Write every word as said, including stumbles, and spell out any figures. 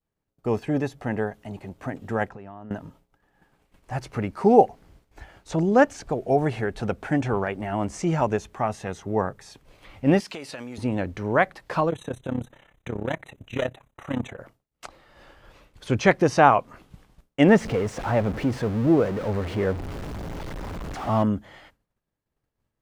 go through this printer and you can print directly on them. That's pretty cool. So let's go over here to the printer right now and see how this process works. In this case, I'm using a Direct Color Systems DirectJet printer. So check this out. In this case, I have a piece of wood over here. Um,